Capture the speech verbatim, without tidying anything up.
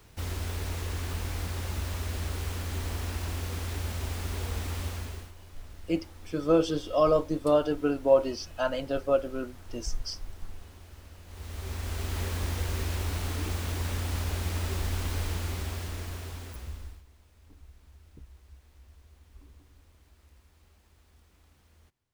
It traverses all of the vertebral bodies and intervertebral discs.